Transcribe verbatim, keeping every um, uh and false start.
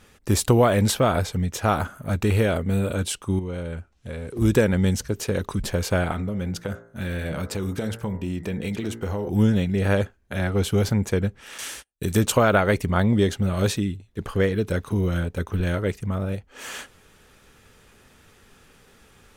det store ansvar, som I tager, og det her med at skulle øh, uddanne mennesker til at kunne tage sig af andre mennesker, øh, og tage udgangspunkt i den enkeltes behov, uden egentlig at have ressourcerne til det. Det tror jeg, der er rigtig mange virksomheder, også i det private, der kunne, der kunne lære rigtig meget af.